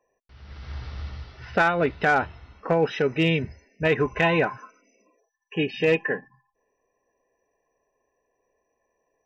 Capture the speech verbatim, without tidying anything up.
Salita Kol Shogim Mehukeach Ki Shaker